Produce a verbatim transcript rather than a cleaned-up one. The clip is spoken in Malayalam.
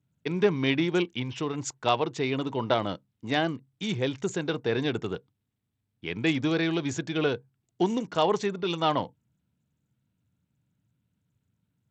എന്റെ മെഡീവൽ ഇൻഷുറൻസ് കവർ ചെയ്യണത് കൊണ്ടാണ് ഞാൻ ഈ ഹെൽത്ത് സെന്റർ തിരഞ്ഞെടുത്തത്. എന്റെ ഇതുവരെയുള്ള വിസിറ്റുകള് ഒന്നും കവർ ചെയ്തിട്ടില്ലെന്നാണോ?